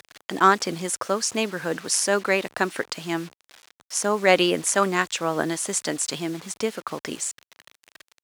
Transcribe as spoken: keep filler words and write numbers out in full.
An aunt in his close neighborhood was so great a comfort to him, so ready and so natural an assistance to him in his difficulties.